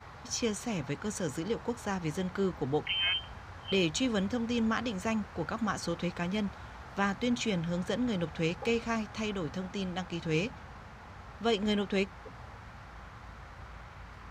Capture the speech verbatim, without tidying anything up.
chia sẻ với cơ sở dữ liệu quốc gia về dân cư của Bộ để truy vấn thông tin mã định danh của các mã số thuế cá nhân và tuyên truyền hướng dẫn người nộp thuế kê khai thay đổi thông tin đăng ký thuế. Vậy người nộp thuế